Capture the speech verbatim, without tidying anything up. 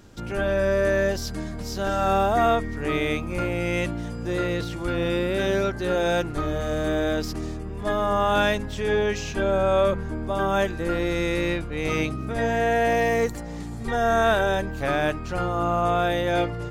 Stress, suffering in this wilderness, mine to show by living faith. Man can triumph